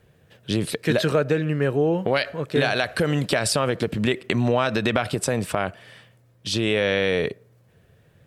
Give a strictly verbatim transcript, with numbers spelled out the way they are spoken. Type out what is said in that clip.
J'ai fait que la... tu rodais le numéro? Ouais, okay. la, la communication avec le public. Et moi, de débarquer de scène et de faire... J'ai... Euh...